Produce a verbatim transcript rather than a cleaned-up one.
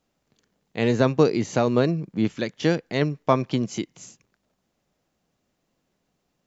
an example is salmon with lecture and pumpkin seeds